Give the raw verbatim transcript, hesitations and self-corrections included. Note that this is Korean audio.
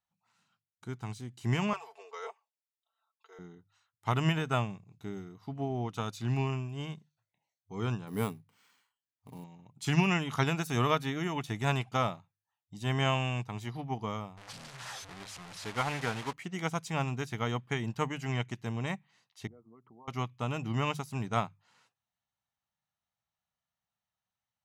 그 당시 김영환 후보인가요? 그 바른미래당 그 후보자 질문이 뭐였냐면 어, 질문을 관련돼서 여러 가지 의혹을 제기하니까 이재명 당시 후보가 제가 하는 게 아니고 피디가 사칭하는데 제가 옆에 인터뷰 중이었기 때문에 제가 그걸 도와주었다는 누명을 썼습니다.